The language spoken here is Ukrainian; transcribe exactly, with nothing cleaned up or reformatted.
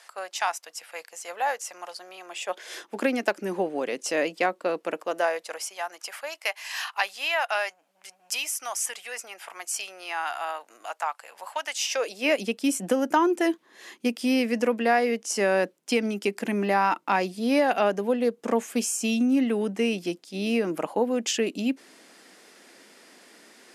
часто ці фейки з'являються. Ми розуміємо, що в Україні так не говорять, як перекладають росіяни ті фейки. А є дійсно серйозні інформаційні атаки. Виходить, що є якісь дилетанти, які відробляють темники Кремля, а є доволі професійні люди, які, враховуючи і